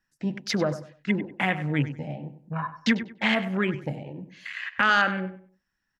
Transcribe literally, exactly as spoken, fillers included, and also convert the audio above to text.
speak to us through everything, yeah. through everything. Um,